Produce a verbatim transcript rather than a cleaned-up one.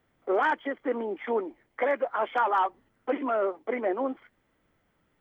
la aceste minciuni, cred așa la primă, prim enunț,